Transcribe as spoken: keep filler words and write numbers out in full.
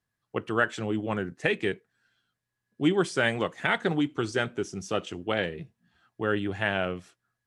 what direction we wanted to take it, we were saying, look, how can we present this in such a way where you have